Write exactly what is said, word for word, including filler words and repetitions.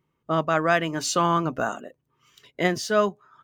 uh, by writing a song about it. And so